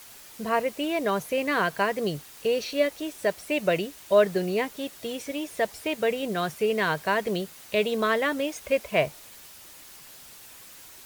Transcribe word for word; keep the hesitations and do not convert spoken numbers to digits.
भारतीय नौसेना अकादमी एशिया की सबसे बड़ी और दुनिया की तीसरी सबसे बड़ी नौसेना अकादमी एड़िमाला में स्थित है।